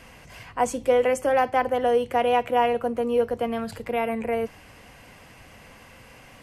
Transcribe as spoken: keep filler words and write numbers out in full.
Así que el resto de la tarde lo dedicaré a crear el contenido que tenemos que crear en redes.